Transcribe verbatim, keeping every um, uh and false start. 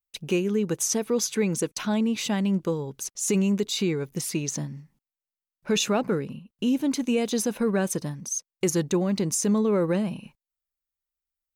gaily with several strings of tiny shining bulbs singing the cheer of the season. Her shrubbery, even to the edges of her residence, is adorned in similar array.